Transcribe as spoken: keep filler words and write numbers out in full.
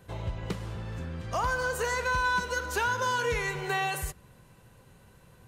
어느새 가득 차버린 내